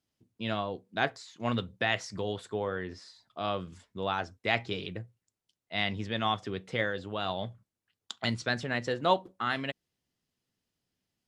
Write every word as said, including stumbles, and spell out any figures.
you know, that's one of the best goal scorers of the last decade. And he's been off to a tear as well. And Spencer Knight says, nope, I'm going to